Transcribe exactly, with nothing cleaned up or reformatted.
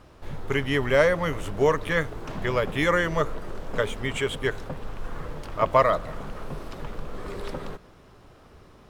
предъявляемых в сборке пилотируемых космических аппаратов.